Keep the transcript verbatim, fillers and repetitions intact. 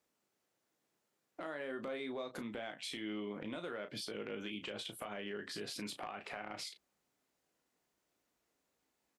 All right, everybody, welcome back to another episode of the Justify Your Existence podcast.